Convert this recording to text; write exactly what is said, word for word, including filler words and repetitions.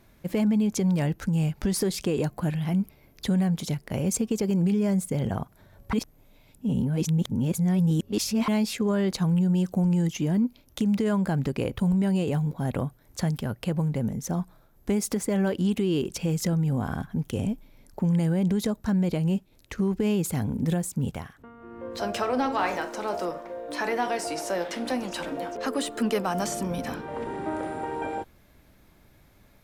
페미니즘 열풍의 불쏘시개 역할을 한 조남주 작가의 세계적인 밀리언셀러 시월 정유미 공유 주연, 김도영 감독의 동명의 영화로 전격 개봉되면서 베스트셀러 일 위 재점유와 함께 국내외 누적 판매량이 두 배 이상 늘었습니다. 전 결혼하고 아이 낳더라도 잘해 나갈 수 있어요, 팀장님처럼요. 하고 싶은 게 많았습니다.